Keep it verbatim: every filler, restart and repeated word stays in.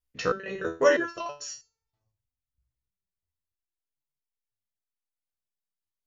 Terminator. What are your thoughts?